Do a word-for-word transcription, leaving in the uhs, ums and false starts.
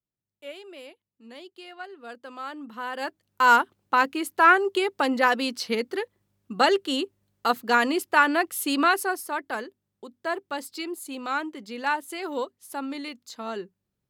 एहिमे नहि केवल वर्तमान भारत आ पाकिस्तान के पंजाबी क्षेत्र, बल्कि अफगानिस्तानक सीमासँ सटल उत्तर पश्चिम सीमान्त जिला सेहो सम्मिलित छल।